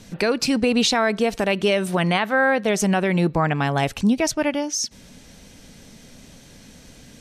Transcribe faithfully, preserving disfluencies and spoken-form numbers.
go-to baby shower gift that I give whenever there's another newborn in my life. Can you guess what it is?